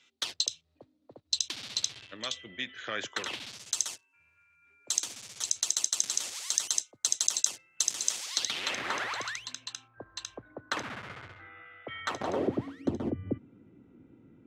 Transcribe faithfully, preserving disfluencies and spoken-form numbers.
I must to beat high score.